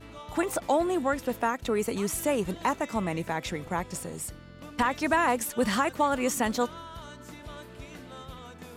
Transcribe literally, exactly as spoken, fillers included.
Quince only works with factories that use safe and ethical manufacturing practices. Pack your bags with high-quality essentials